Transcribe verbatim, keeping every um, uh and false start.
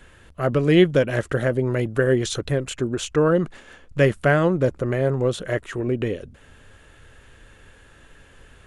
I believe that after having made various attempts to restore him, they found that the man was actually dead.